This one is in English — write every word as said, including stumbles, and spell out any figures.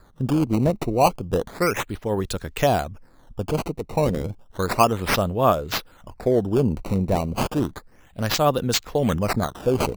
Indeed, we meant to walk a bit first before we took a cab, but just at the corner, for as hot as the sun was, a cold wind came down the street, and I saw that Miss Coleman must not face it.